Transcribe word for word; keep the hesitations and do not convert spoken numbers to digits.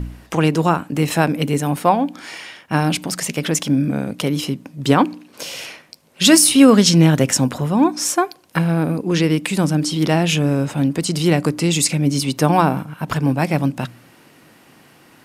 Pour les droits des femmes et des enfants, euh, je pense que c'est quelque chose qui me qualifie bien. Je suis originaire d'Aix-en-Provence, euh, où j'ai vécu dans un petit village, euh, enfin une petite ville à côté jusqu'à mes dix-huit ans, euh, après mon bac, avant de partir.